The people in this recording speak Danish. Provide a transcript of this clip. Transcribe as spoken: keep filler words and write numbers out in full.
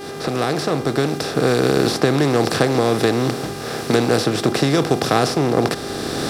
Så langsomt begyndt øh, stemningen omkring mig at vende. Men altså, hvis du kigger på pressen om